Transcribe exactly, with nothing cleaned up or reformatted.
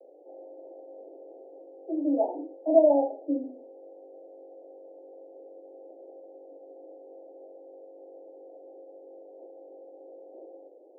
Bien, reacción.